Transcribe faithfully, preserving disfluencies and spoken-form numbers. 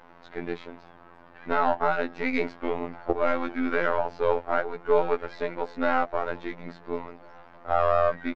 conditions. Now on a jigging spoon, what I would do there also, I would go with a single snap on a jigging spoon. Uh,